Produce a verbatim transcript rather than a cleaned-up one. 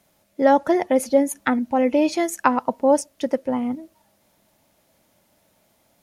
Local residents and politicians are opposed to the plan.